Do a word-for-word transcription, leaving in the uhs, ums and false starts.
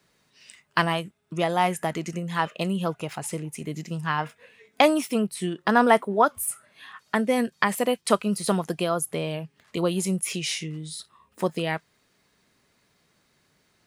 And I realized that they didn't have any healthcare facility. They didn't have anything to, and I'm like, what? And then I started talking to some of the girls there. They were using tissues for their